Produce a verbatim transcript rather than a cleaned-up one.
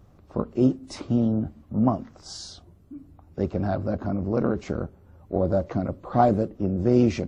for eighteen months. They can have that kind of literature or that kind of private invasion